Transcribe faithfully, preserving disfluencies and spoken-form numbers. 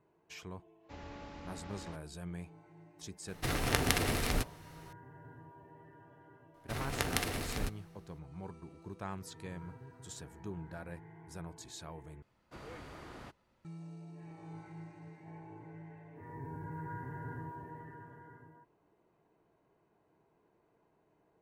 Šlo na zmrzlé zemi třicet let. Pramářská píseň o tom mordu u Krutánském, co se v Dun dare za noci Sauvin.